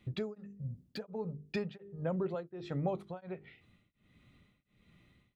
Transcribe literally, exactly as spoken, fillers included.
doing double-digit numbers like this, you're multiplying it,